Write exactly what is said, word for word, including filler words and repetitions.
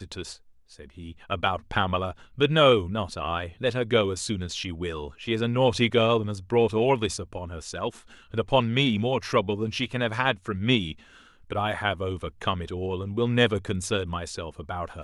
said he, about Pamela, but no, not I. Let her go as soon as she will. She is a naughty girl, and has brought all this upon herself, and upon me more trouble than she can have had from me. But I have overcome it all, and will never concern myself about her.